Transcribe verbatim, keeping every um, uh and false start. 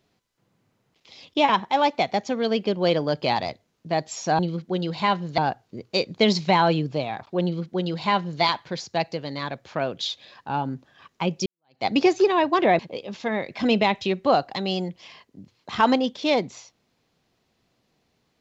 Yeah, I like that. That's a really good way to look at it. That's uh, you, when you have that, it, there's value there. When you when you have that perspective and that approach, um, I do like that because you know I wonder for coming back to your book. I mean, how many kids